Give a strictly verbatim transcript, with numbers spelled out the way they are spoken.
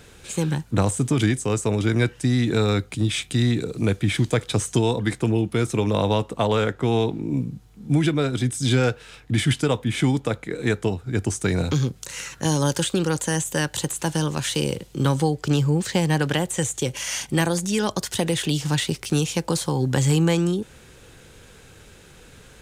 Chceme. Dá se to říct, ale samozřejmě ty knížky nepíšu tak často, abych to mohl úplně srovnávat, ale jako můžeme říct, že když už teda píšu, tak je to, je to stejné. Uh-huh. V letošním roce jste představil vaši novou knihu Vše je na dobré cestě. Na rozdíl od předešlých vašich knih, jako jsou Bezejmení,